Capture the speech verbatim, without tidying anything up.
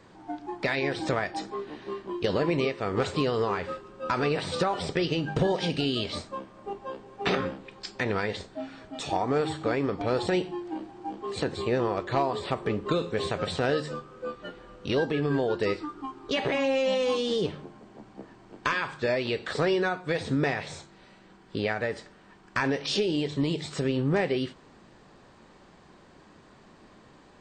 Gaius threat. You're living here for the rest of your life. I mean, you stop speaking Portuguese. Anyways, Thomas, Graham and Percy, since you and our cast have been good this episode, you'll be rewarded. Yippee! After you clean up this mess, he added, and the cheese needs to be ready